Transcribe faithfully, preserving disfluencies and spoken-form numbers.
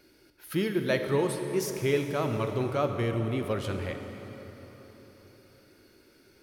Field lacrosse اس کھیل کا مردوں کا بیرونی ورژن ہے۔